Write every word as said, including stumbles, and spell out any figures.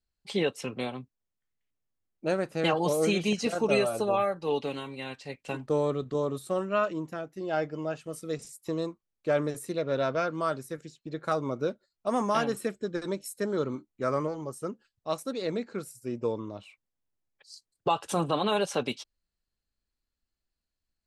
Çok iyi hatırlıyorum. Evet Ya evet, o o öyle C D'ci şeyler de furyası vardı. vardı o dönem gerçekten. Doğru doğru. Sonra internetin yaygınlaşması ve Steam'in gelmesiyle beraber maalesef hiçbiri kalmadı. Ama Evet. maalesef de demek istemiyorum, yalan olmasın. Aslında bir emek hırsızıydı onlar. Baktığın zaman öyle tabii ki.